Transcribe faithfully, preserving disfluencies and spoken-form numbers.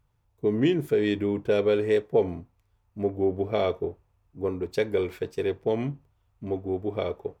ko min fawi dow tabal he pom mo gobu haako gondo caggal feccere pom mo gobu haako